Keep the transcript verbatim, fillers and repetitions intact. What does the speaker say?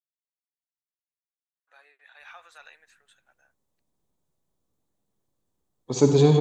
هي- هيحافظ على قيمة فلوسك على الأقل. بس انت شايف